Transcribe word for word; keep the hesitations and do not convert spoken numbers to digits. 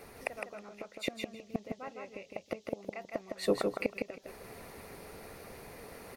Keskerakonna fraktsiooni liikmed ei varjagi, et E K I on kättemaksuga kirjutatud.